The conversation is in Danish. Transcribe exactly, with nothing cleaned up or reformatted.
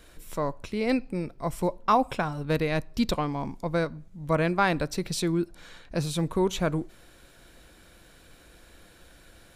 for klienten at få afklaret, hvad det er, de drømmer om, og hvad, hvordan vejen dertil kan se ud. Altså som coach har du